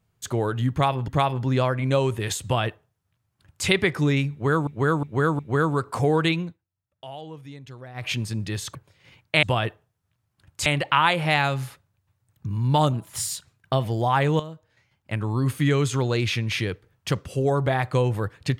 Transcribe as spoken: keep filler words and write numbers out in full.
Discord. You probably probably already know this, but typically we're we're we're we're recording all of the interactions in Discord. And, but and I have months of Lila and Rufio's relationship to pour back over to